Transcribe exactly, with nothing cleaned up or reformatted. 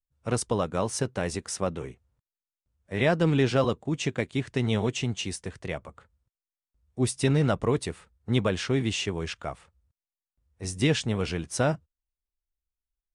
располагался тазик с водой. Рядом лежала куча каких-то не очень чистых тряпок. У стены напротив небольшой вещевой шкаф. Здешнего жильца